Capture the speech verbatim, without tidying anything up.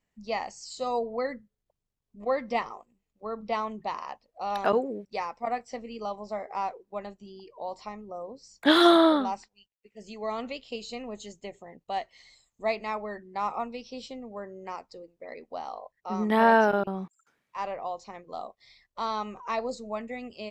Yes, so we're we're down. We're down bad. Um, Oh. yeah, productivity levels are at one of the all-time lows, except for last week because you were on vacation, which is different. But right now we're not on vacation. We're not doing very well. Um, productivity No. is at an all-time low. Um, I was wondering if